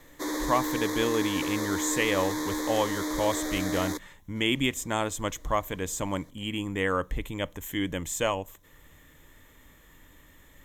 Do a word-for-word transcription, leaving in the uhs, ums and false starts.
profitability in your sale with all your costs being done. Maybe it's not as much profit as someone eating there or picking up the food themselves.